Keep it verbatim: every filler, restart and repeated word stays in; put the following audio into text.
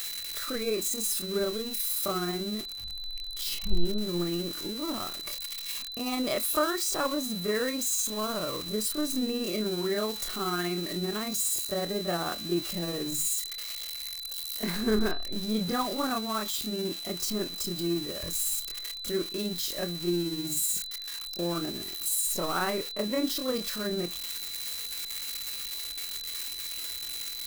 creates this really fun chain link look. And at first I was very slow. This was me in real time, and then I sped it up because you don't want to watch me attempt to do this through each of these ornaments. So I eventually turned the